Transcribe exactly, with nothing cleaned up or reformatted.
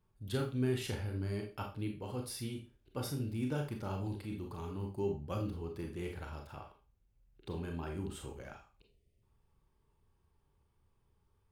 جب میں شہر میں اپنی بہت سی پسندیدہ کتابوں کی دکانوں کو بند ہوتے دیکھ رہا تھا تو میں مایوس ہو گیا۔